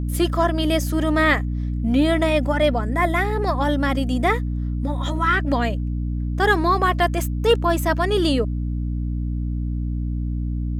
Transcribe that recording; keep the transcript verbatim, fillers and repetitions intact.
सिकर्मीले सुरुमा निर्णय गरेभन्दा लामो अलमारी दिँदा म अवाक भएँ, तर मबाट त्यस्तै पैसा पनि लियो।